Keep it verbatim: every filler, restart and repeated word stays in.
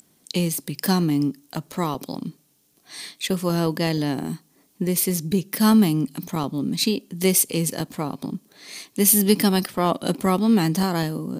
is becoming a problem. شوفوا هاو قال this is becoming a problem ماشي this is a problem. this is becoming a problem معناتها راهو